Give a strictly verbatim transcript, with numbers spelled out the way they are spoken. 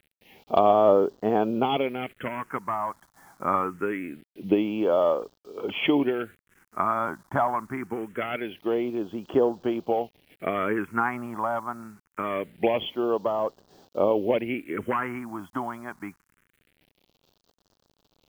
uh, and not enough talk about uh, the the uh, shooter uh, telling people God is great as he killed people. Uh, his nine eleven uh, bluster about uh, what he why he was doing it. Because